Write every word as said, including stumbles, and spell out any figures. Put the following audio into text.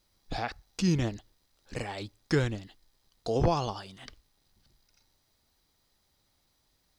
Häkkinen, Räikkönen, Kovalainen.